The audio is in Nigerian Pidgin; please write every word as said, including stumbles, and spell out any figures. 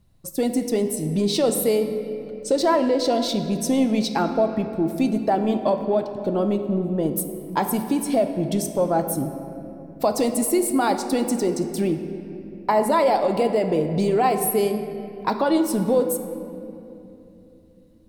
twenty twenty bin show say social relationship between rich and poor people fit determine upward economic movement as e fit help reduce poverty. For twenty-six March twenty twenty-three, Isaiah Ogedebe bin write say according to both